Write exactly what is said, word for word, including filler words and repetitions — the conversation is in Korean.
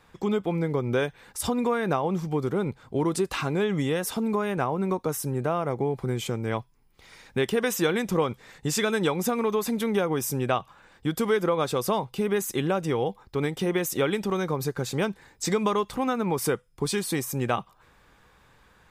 꾼을 뽑는 건데 선거에 나온 후보들은 오로지 당을 위해 선거에 나오는 것 같습니다. 라고 보내주셨네요. 네, 케이비에스 열린 토론. 이 시간은 영상으로도 생중계하고 있습니다. 유튜브에 들어가셔서 케이비에스 일 라디오 또는 케이비에스 열린 토론을 검색하시면 지금 바로 토론하는 모습 보실 수 있습니다.